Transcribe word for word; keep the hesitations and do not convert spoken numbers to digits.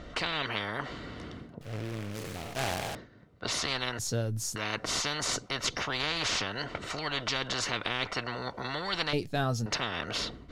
com here. The C N N says that since its creation, Florida judges have acted more, more than eight thousand times.